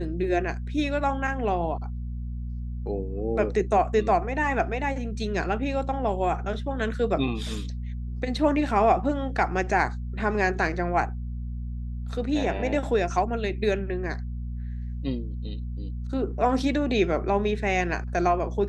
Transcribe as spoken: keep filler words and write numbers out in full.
หนึ่งเดือนอ่ะพี่ก็ต้องนั่งรออ่ะโอ้แบบติดต่อติดต่อไม่ได้แบบไม่ได้จริงๆอ่ะแล้วพี่ก็ต้องรออ่ะแล้วช่วงนั้นคือแบบเป็นช่วงที่เขาอ่ะเพิ่งกลับมาจากทำงานต่างจังหวัดคือพี่อ่ะไม่ได้คุยกับเขามันเลยเดือนนึงอ่ะอืมอืมอืมคือลองคิดดูดิแบบเรามีแฟนอ่ะแต่เราแบบคุย